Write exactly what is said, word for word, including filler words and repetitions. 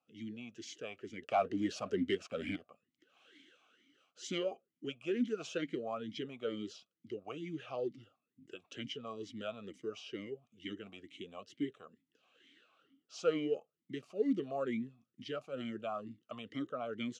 you need to stay because you got to believe something big's going to happen. So we get into the second one, and Jimmy goes, the way you held the attention of those men in the first show, you're going to be the keynote speaker. So before the morning, Jeff and I are down, I mean, Parker and I are down,